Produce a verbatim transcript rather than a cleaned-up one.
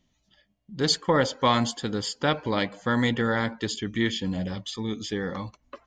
This corresponds to the step-like Fermi-Dirac distribution at absolute zero.